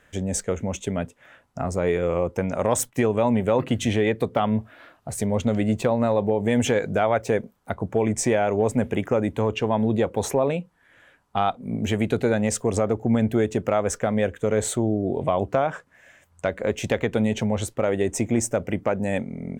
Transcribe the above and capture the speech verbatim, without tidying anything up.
že dneska už môžete mať naozaj ten rozptyl veľmi veľký, čiže je to tam asi možno viditeľné, lebo viem, že dávate ako polícia rôzne príklady toho, čo vám ľudia poslali a že vy to teda neskôr zadokumentujete práve z kamier, ktoré sú v autách. Tak či takéto niečo môže spraviť aj cyklista, prípadne